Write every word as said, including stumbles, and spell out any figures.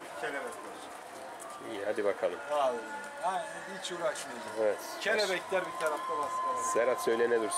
kelebek olsun. İyi, hadi bakalım. Vallahi. Ha, hiç uğraşmayacağım. Evet. Kelebekler bir tarafta baskı. Serhat söyle ne dursun?